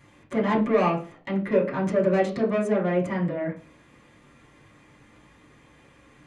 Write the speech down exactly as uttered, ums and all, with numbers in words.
Then add broth and cook until the vegetables are very tender.